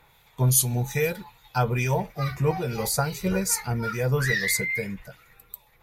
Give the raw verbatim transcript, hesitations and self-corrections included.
Con su mujer abrió un club en Los Ángeles a mediados de los setenta.